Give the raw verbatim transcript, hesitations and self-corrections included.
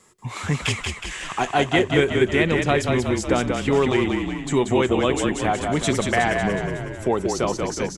I, I get that the, the Daniel Tice move was done purely to avoid the luxury tax, which is a bad move for the Celtics.